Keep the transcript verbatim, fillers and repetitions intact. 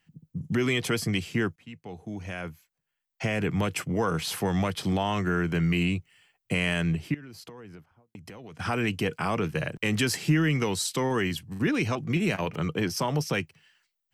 really interesting to hear people who have had it much worse for much longer than me and hear the stories of how they dealt with it. How did they get out of that? And just hearing those stories really helped me out. And it's almost like